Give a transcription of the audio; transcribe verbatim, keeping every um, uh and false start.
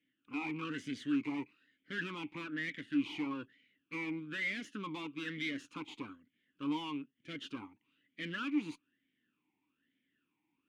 I noticed this week, I heard him on Pat McAfee's show, and they asked him about the M V S touchdown, the long touchdown. And Rodgers is